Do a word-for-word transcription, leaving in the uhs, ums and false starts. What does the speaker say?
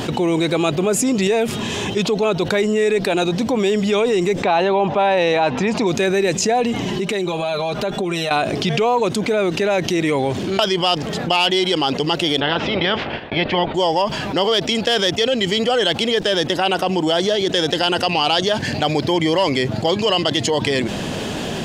kurungika matuma C D F itukona tukainyereka tutikũmĩimbia o yenge kaya gompa at least gutetheria ciari ikaingo bagota kuria kidogo tukira kira kiriogo athi bariria mantu makigenaga C D F gichokwogo no gwetintethetie no nivinjwale lakini getethetie kana kamuruaja getethetie kana kamwaraja na mutori uronge kwa ngoramba gichokerwe